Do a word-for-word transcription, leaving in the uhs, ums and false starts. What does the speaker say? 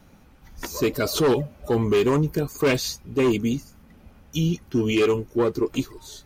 Se casó con Veronica Fresh Davis y tuvieron cuatro hijos.